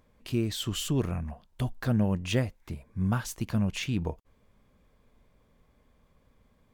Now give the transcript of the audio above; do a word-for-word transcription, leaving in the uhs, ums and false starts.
che sussurrano, toccano oggetti, masticano cibo.